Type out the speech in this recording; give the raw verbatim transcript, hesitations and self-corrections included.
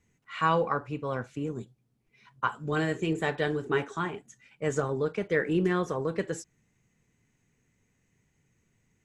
how our people are feeling. Uh, one of the things I've done with my clients is I'll look at their emails, I'll look at the